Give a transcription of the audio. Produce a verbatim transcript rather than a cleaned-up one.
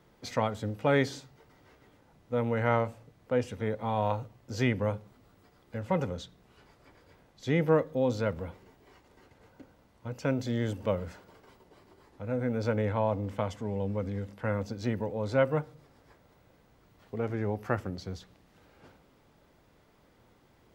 stripes in place, then we have basically our zebra in front of us. Zebra or zebra? I tend to use both. I don't think there's any hard and fast rule on whether you pronounce it zebra or zebra, whatever your preference is.